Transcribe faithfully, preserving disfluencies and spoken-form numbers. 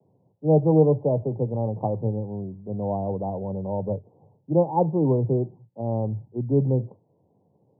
you know, it's a little stressful taking on a car payment when we've been a while without one and all, but, you know, absolutely worth it. Um, it did make